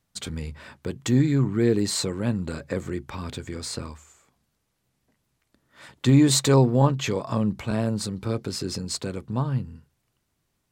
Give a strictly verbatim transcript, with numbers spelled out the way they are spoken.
to me, but do you really surrender every part of yourself? Do you still want your own plans and purposes instead of mine?